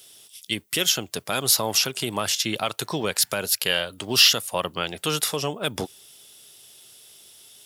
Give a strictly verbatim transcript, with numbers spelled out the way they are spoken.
I pierwszym typem są wszelkiej maści artykuły eksperckie, dłuższe formy. Niektórzy tworzą e-book.